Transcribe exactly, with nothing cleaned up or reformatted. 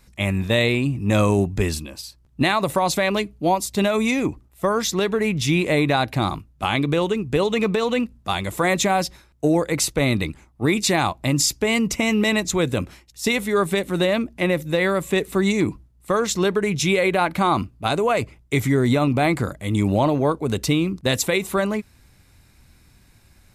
and they know business. Now the Frost family wants to know you. First Liberty G A dot com. Buying a building, building a building, buying a franchise, or expanding. Reach out and spend ten minutes with them. See if you're a fit for them and if they're a fit for you. First Liberty G A dot com. By the way, if you're a young banker and you want to work with a team that's faith-friendly,